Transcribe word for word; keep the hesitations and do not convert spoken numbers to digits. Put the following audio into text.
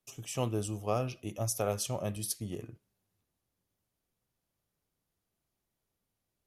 Construction des ouvrages et installations industrielles.